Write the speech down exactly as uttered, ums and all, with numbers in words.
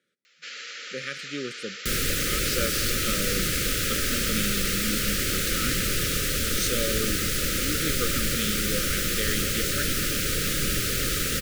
They have to do with the process of a company moving through time. So usually for a company, you will have very different